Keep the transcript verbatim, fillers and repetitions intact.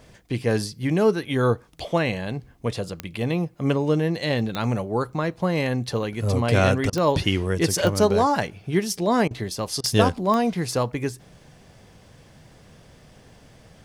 because you know that your plan, which has a beginning, a middle, and an end, and I'm going to work my plan till I get oh to my God, end result. P words it's it's a back. lie. You're just lying to yourself. So stop yeah. lying to yourself, because